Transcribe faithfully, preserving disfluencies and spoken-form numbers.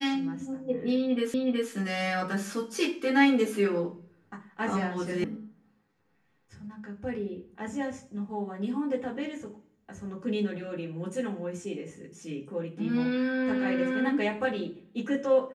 しましたね。いいです、いいですね。私そっち行ってないんですよ。あ、アジカンボジア周辺。そう、なんかやっぱりアジアの方は日本で食べるそ、その国の料理ももちろん美味しいですし、クオリア。うティも高いですけど、なんかーん。やっぱり行くと